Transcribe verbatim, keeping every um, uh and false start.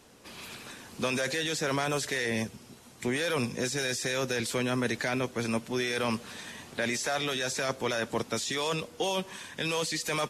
donde aquellos hermanos que tuvieron ese deseo del sueño americano, pues no pudieron realizarlo, ya sea por la deportación o el nuevo sistema